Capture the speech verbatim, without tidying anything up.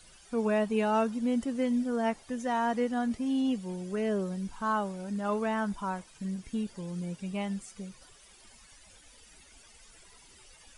For where the argument of intellect is added unto evil will and power, no rampart can the people make against it.